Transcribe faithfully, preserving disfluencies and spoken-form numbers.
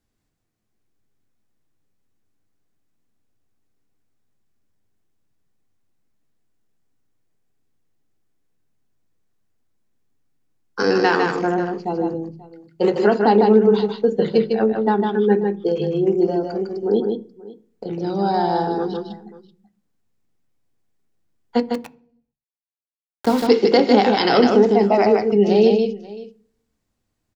لا ما اتفرجتش عليه. اللي اتفرجت عليه برضه الحاجات السخيفة أوي بتاع محمد هنيدي ده، كان اسمه ايه؟ اللي هو تحفة تافه. أنا قلت مثلا بقى بقى كده غايب